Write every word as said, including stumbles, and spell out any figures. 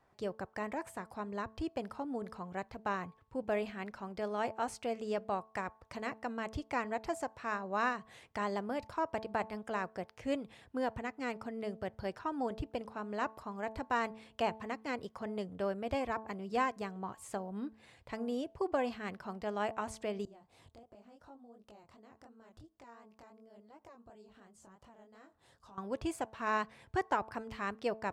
เกี่ยวกับการรักษาความลับที่เป็นข้อมูลของรัฐบาลผู้บริหารของ Deloitte Australia บอกกับคณะกรรมาธิการรัฐสภาว่าการละเมิดข้อปฏิบัติดังกล่าวเกิดขึ้นเมื่อพนักงานคนหนึ่งเปิดเผยข้อมูลที่เป็นความลับของรัฐบาลแก่พนักงานอีกคนหนึ่งโดยไม่ได้รับอนุญาตอย่างเหมาะสมทั้งนี้ผู้บริหารของ Deloitte Australia ได้ไปให้ข้อมูลแก่คณะกรรมาธิการการเงินและการบริหารสาธารณะของวุฒิสภาเพื่อตอบคำถามเกี่ยวกับ